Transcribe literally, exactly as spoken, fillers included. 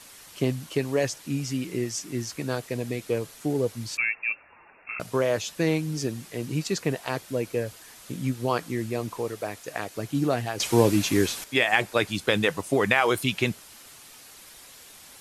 can can rest easy, is is not going to make a fool of himself, brash things, and and he's just going to act like a you want your young quarterback to act, like Eli has for all these years. Yeah, act like he's been there before. Now, if he can